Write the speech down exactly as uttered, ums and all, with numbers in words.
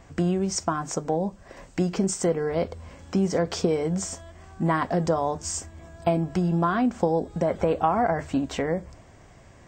Be responsible, be considerate. These are kids, not adults, and be mindful that they are our future.